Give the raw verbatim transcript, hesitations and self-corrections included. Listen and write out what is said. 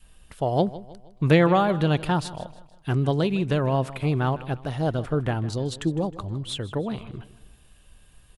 fall, they arrived in a castle, and the lady thereof came out at the head of her damsels to welcome Sir Gawain.